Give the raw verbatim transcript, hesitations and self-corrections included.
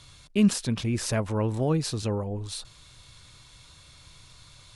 Instantly several voices arose.